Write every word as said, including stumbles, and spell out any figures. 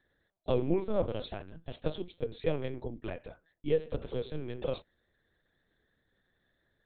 El mur de la façana està substancialment completa i ha estat recentment restaurat.